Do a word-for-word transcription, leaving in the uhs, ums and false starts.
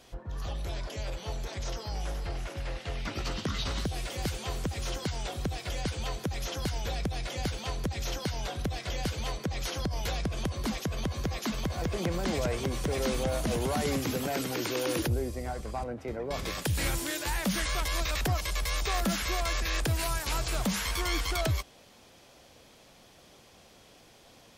The memories of losing out to Valentina Rossi.